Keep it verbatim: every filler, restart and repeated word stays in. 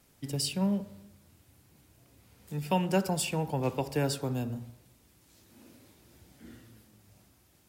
Méditation, une forme d'attention qu'on va porter à soi-même.